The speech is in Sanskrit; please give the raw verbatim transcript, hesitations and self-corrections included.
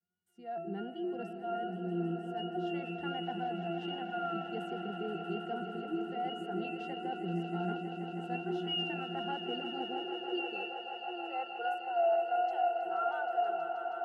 नन्दी पुरस्कारद्वयं सर्वश्रेष्ठनटः दक्षिणः इत्यस्य कृते एकं फिल्मफेयर समीक्षक पुरस्कारं सर्वश्रेष्ठनटः तेलुगुः इति फिल्मफेयर पुरस्कारार्थं च नामाङ्कनम्